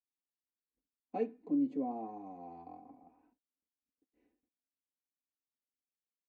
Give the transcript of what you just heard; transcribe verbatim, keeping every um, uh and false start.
はい、こんにちは。